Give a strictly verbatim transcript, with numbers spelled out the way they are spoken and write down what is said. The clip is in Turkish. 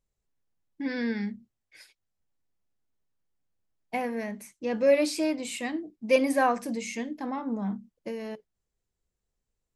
Hmm. Evet. Ya böyle şey düşün. Denizaltı düşün, tamam mı? Ee,